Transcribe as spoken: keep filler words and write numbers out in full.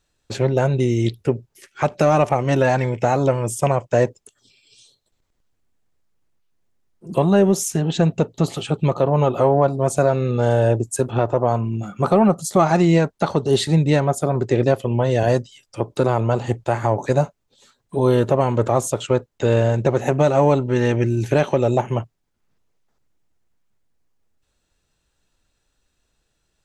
الشغل اللي عندي توب، حتى بعرف اعملها، يعني متعلم الصنعة بتاعتها. والله بص يا باشا، انت بتسلق شوية مكرونة الأول مثلا. آه، بتسيبها طبعا. مكرونة بتسلقها عادي، هي بتاخد عشرين دقيقة مثلا، بتغليها في المية عادي، تحط لها الملح بتاعها وكده. وطبعا بتعصق شوية. آه، انت بتحبها الأول ب- بالفراخ ولا اللحمة؟